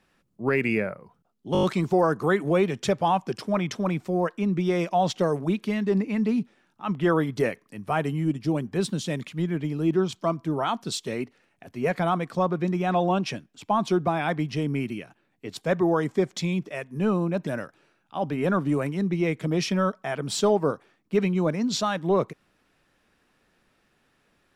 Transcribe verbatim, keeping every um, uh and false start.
Radio. Looking for a great way to tip off the twenty twenty-four N B A All-Star Weekend in Indy? I'm Gary Dick, inviting you to join business and community leaders from throughout the state at the Economic Club of Indiana Luncheon, sponsored by I B J Media. It's February fifteenth at noon at dinner. I'll be interviewing N B A Commissioner Adam Silver, giving you an inside look